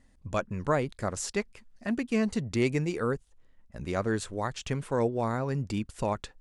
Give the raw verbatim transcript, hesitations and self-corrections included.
Button-Bright got a stick and began to dig in the earth, and the others watched him for a while in deep thought.